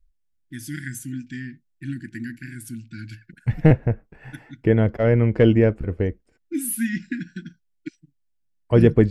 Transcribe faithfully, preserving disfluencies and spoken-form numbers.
eso resulte en lo que tenga que resultar. Que no acabe nunca el día perfecto. Sí. Oye, pues